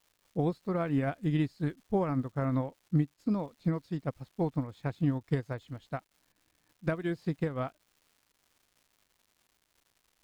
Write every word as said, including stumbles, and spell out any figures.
オーストラリア、イギリス、ポーランドからのみっつの血のついたパスポートの写真を掲載しました。ダブリューシーケー は